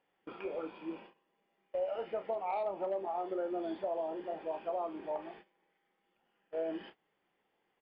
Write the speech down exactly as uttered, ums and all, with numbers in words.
عد كستان عالم كلام عامل إننا إن شاء الله هنبقى كلام دونا